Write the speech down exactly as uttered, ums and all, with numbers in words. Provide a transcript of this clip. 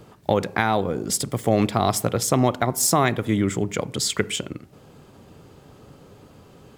odd hours to perform tasks that are somewhat outside of your usual job description.